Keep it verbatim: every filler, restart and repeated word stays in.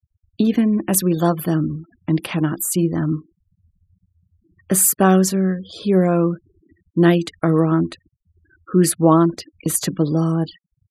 even as we love them and cannot see them. Espouser, hero, knight errant, whose wont is to belaud